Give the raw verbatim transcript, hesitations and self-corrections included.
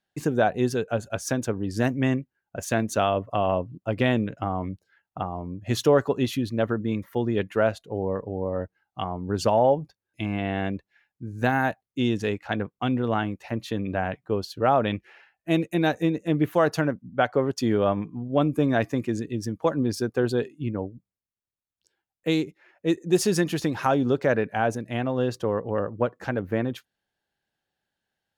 of that is a, a, a sense of resentment, a sense of, of again, um, um, historical issues never being fully addressed or or um, resolved. And that is a kind of underlying tension that goes throughout. And and and and, and before I turn it back over to you, um, one thing I think is is important is that there's a you know a it, this is interesting how you look at it as an analyst or or what kind of vantage